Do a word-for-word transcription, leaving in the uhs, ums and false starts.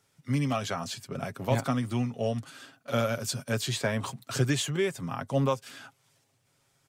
minimalisatie te bereiken. Wat ja. kan ik doen om uh, het, het systeem gedistribueerd te maken? Omdat